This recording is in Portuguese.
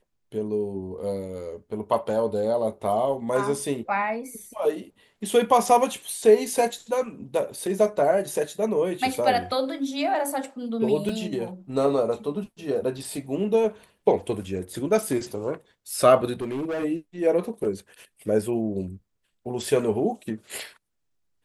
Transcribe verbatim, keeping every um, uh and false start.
pelo, ah, pelo papel dela e tal, mas assim, isso Rapaz. aí, isso aí passava tipo seis, sete da, da, seis da tarde, sete da noite, Mas, tipo, era sabe? todo dia ou era só, tipo, no Todo dia. domingo? Não, não, era Tipo, todo dia. Era de segunda. Bom, todo dia, de segunda a sexta, né? Sábado e domingo aí era outra coisa. Mas o, o Luciano Huck.